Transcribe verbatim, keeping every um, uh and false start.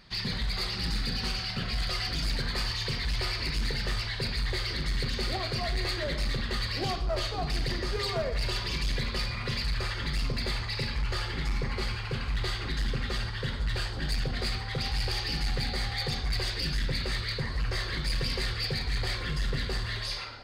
What the fuck is he doing?